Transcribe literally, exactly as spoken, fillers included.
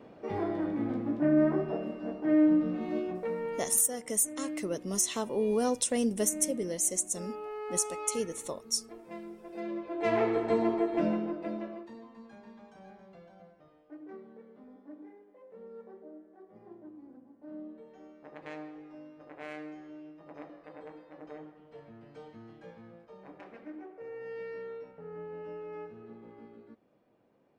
That circus acrobat must have a well-trained vestibular system, the spectator thought.